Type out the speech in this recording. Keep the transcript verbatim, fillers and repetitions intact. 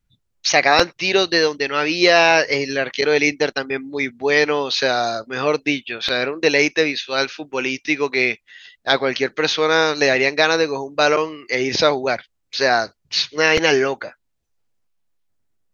Sacaban tiros de donde no había, el arquero del Inter también muy bueno, o sea, mejor dicho, o sea, era un deleite visual futbolístico que a cualquier persona le darían ganas de coger un balón e irse a jugar. O sea, es una vaina loca.